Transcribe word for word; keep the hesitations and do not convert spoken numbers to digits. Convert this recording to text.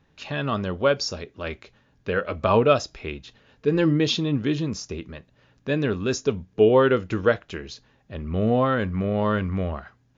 can on their website, like their About Us page, then their mission and vision statement, then their list of board of directors, and more and more and more.